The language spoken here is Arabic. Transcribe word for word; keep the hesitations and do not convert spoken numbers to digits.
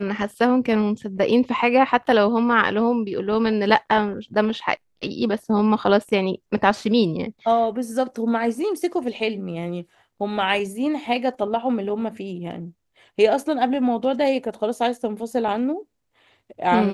انا حاساهم كانوا مصدقين في حاجة حتى لو هم عقلهم بيقول لهم ان لا، مش ده مش حقيقي، بس هم خلاص يعني متعشمين يعني. اه بالظبط، هم عايزين يمسكوا في الحلم يعني، هم عايزين حاجة تطلعهم من اللي هم فيه يعني. هي اصلا قبل الموضوع ده هي كانت خلاص عايزة تنفصل عنه، عن